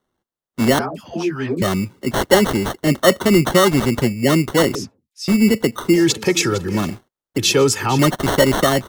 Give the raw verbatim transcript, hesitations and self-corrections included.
Income, expenses, and upcoming charges into one place. So you can get the clearest picture of your money. It shows how much to set aside